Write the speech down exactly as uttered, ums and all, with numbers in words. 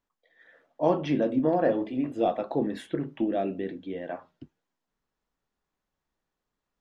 Oggi la dimora è utilizzata come struttura alberghiera.